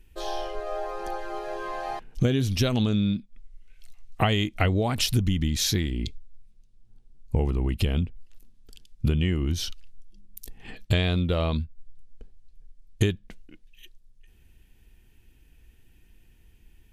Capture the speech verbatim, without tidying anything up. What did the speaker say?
Ladies and gentlemen, I I watched the B B C over the weekend, the news, and um, it